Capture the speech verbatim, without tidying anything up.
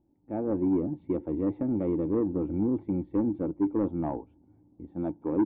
Cada dia s'hi afegeixen gairebé dos mil cinc-cents articles nous i se n'actualitzen